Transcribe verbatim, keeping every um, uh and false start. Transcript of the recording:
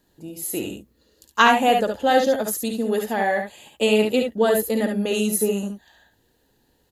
D C. I had the pleasure of speaking with her, and it was an amazing